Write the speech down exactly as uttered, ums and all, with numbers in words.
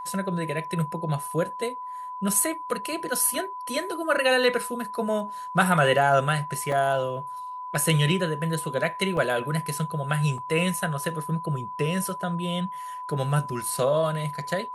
persona como de carácter un poco más fuerte. No sé por qué, pero sí entiendo cómo regalarle perfumes como más amaderados, más especiados. A señoritas depende de su carácter, igual, algunas que son como más intensas, no sé, perfumes como intensos también, como más dulzones, ¿cachai?